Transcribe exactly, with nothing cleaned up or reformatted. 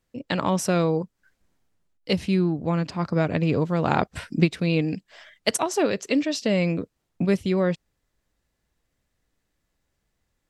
And also, if you want to talk about any overlap between, it's also, it's interesting with your